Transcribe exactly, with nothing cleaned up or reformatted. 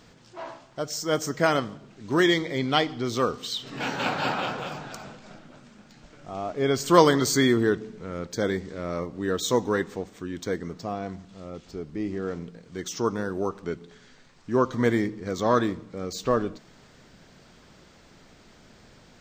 That's, that's the kind of greeting a knight deserves. Uh, it is thrilling to see you here, uh, Teddy. Uh, we are so grateful for you taking the time uh, to be here and the extraordinary work that your committee has already uh, started.